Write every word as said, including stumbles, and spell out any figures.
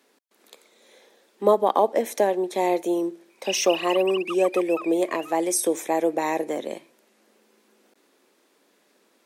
ما با آب افطار می کردیم تا شوهرمون بیاد و لقمه اول سفره رو برداره.